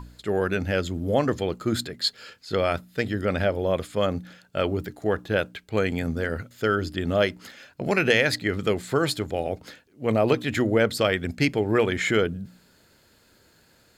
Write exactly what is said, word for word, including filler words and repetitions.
stored and has wonderful acoustics. So I think you're going to have a lot of fun uh, with the quartet playing in there Thursday night. I wanted to ask you, though, first of all, when I looked at your website, and people really should,